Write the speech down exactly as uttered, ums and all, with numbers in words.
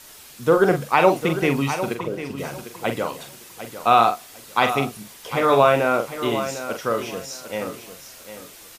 they're gonna. I don't think they lose to the Colts again. I don't. I don't. Uh, I think Carolina is atrocious, and